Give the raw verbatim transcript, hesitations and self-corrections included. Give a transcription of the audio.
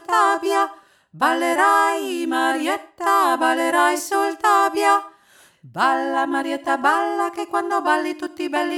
Tapia, ballerai Marietta, ballerai sul Tapia. Balla Marietta, balla, che quando balli tutti belli